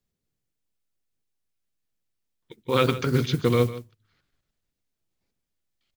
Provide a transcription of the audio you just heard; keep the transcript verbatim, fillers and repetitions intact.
ولا تاكل شوكولاته.